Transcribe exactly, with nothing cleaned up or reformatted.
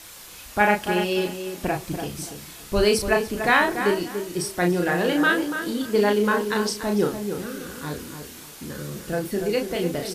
para que practiquéis. Podéis practicar del español al alemán y del alemán al español, ¿no? Al, al, una traducción directa e inversa.